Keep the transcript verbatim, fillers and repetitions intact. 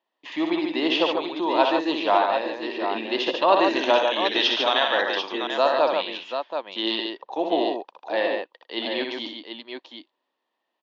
O filme ele deixa muito a desejar, né? Ele deixa não a desejar, ele deixa o final em aberto. Exatamente, exatamente. Que como é, ele meio que ele meio que